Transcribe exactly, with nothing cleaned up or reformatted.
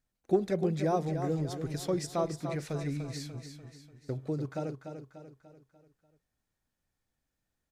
contrabandeavam grãos, porque só o Estado podia fazer isso. Então, quando o cara